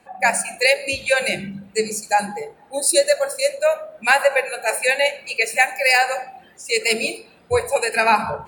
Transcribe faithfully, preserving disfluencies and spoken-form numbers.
casi tres millones de visitantes, un siete por ciento más de pernoctaciones y que se han creado siete mil puestos de trabajo.